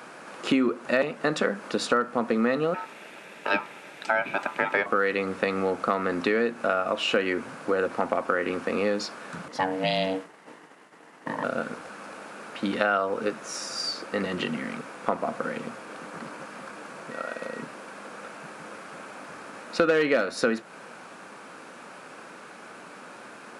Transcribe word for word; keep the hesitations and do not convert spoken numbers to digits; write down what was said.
Q A, enter to start pumping manually. The operating thing will come and do it. Uh, I'll show you where the pump operating thing is. Uh, P L, it's in engineering, pump operating. Uh, so there you go. So he's